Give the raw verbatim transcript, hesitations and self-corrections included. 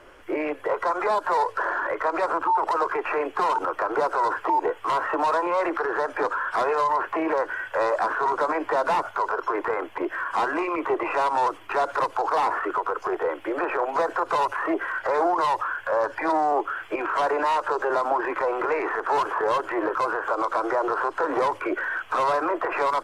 E è cambiato, è cambiato tutto quello che c'è intorno, è cambiato lo stile. Massimo Ranieri per esempio aveva uno stile eh, assolutamente adatto per quei tempi, al limite diciamo già troppo classico per quei tempi. Invece Umberto Tozzi è uno eh, più infarinato della musica inglese, forse oggi le cose stanno cambiando sotto gli occhi, probabilmente c'è una